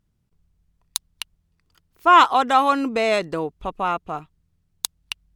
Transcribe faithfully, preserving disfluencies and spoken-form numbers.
Fa a ɔda hɔ no bɛyɛ dɛw papaapa.